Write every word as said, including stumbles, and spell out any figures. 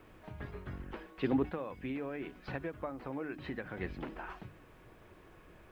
지금부터 브이오에이 새벽 방송을 시작하겠습니다.